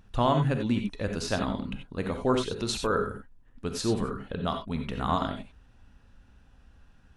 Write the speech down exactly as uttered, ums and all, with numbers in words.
Tom had leaped at the sound, like a horse at the spur, but Silver had not winked an eye.